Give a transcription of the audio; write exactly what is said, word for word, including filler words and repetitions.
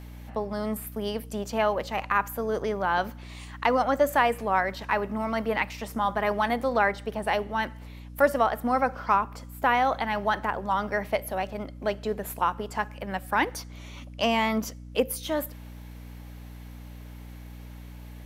balloon sleeve detail, which I absolutely love. I went with a size large. I would normally be an extra small, but I wanted the large because I want, first of all, it's more of a cropped style and I want that longer fit so I can like do the sloppy tuck in the front. And it's just